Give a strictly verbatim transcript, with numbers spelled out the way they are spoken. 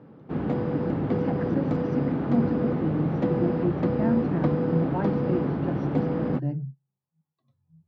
Texas Sixth Court of Appeals is located downtown in the Bi-State Justice Building.